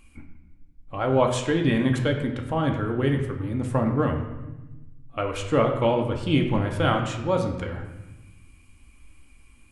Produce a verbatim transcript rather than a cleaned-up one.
I walked straight in, expecting to find her waiting for me in the front room. I was struck all of a heap when I found she wasn't there.